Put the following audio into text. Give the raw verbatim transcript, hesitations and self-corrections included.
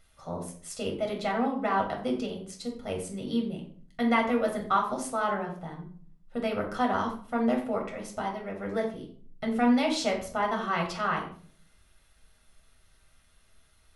state that a general rout of the Danes took place in the evening, and that there was an awful slaughter of them, for they were cut off from their fortress by the river Liffey, and from their ships by the high tide.